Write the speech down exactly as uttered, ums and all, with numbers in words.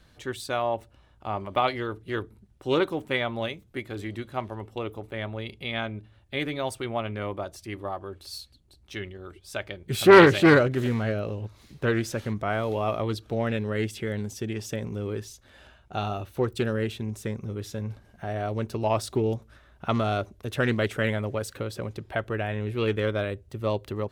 yourself, um, about your, your political family, because you do come from a political family, and anything else we want to know about Steve Roberts Junior Second. Sure, amazing. sure. I'll give you my uh, little thirty-second bio. Well, I was born and raised here in the city of Saint Louis, uh, fourth generation Saint Louisan. I uh, went to law school. I'm an attorney by training on the West Coast. I went to Pepperdine, and it was really there that I developed a real